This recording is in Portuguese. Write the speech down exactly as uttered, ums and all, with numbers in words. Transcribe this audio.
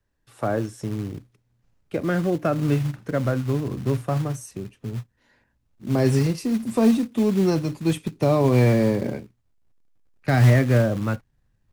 faz, assim, que é mais voltado mesmo pro trabalho do, do farmacêutico, né? Mas a gente faz de tudo, né? Dentro do hospital, é, carrega